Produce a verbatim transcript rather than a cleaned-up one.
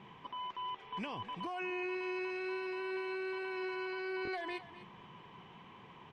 No, gol.